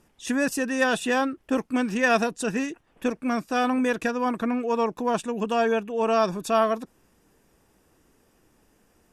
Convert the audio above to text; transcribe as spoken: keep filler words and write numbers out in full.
Şwesiýede ýaşaýan türkmen siýasatçysy Türkmenistanyň Merkezi Bankynyň odurky başlygy Hudaýberdi Orazowy çağırdyk.